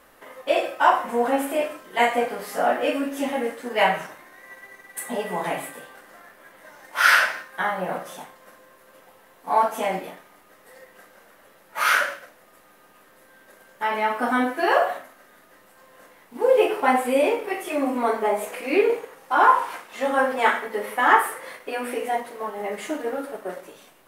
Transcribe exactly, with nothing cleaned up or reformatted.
Et hop, vous restez la tête au sol et vous tirez le tout vers vous. Et vous restez. Allez, on tient. On tient bien. Allez, encore un peu. Vous les croisez, petit mouvement de bascule. Hop, je reviens de face et on fait exactement la même chose de l'autre côté.